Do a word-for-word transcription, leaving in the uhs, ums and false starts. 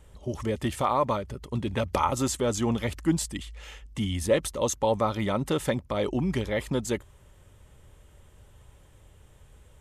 Hochwertig verarbeitet und in der Basisversion recht günstig. Die Selbstausbauvariante fängt bei umgerechnet sechs